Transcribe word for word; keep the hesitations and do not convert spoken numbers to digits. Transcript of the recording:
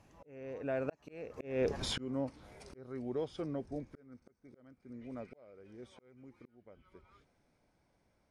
Eh, la verdad es que eh, si uno es riguroso no cumplen prácticamente ninguna cuadra y eso es muy preocupante.